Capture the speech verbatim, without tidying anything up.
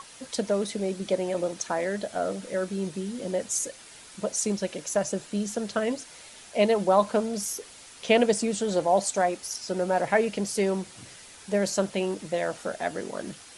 to those who may be getting a little tired of Airbnb and it's what seems like excessive fees sometimes. And it welcomes cannabis users of all stripes. So no matter how you consume, there's something there for everyone.